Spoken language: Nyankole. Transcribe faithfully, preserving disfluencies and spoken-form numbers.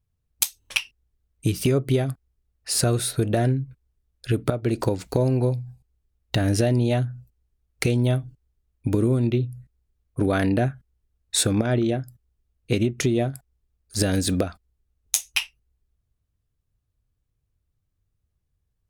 Ethiopia, South Sudan, Republic of Congo, Tanzania, Kenya, Burundi, Rwanda, Somalia, Eritrea, Zanzibar.